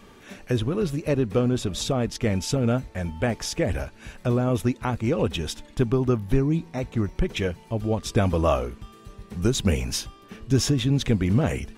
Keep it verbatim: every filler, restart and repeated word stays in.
as well as the added bonus of side-scan sonar and backscatter, allows the archaeologist to build a very accurate picture of what's down below. This means decisions can be made